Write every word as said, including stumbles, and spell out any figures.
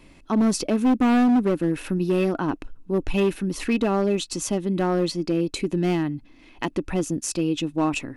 Almost every bar on the river from Yale up will pay from three dollars to seven dollars a day to the man at the present stage of water.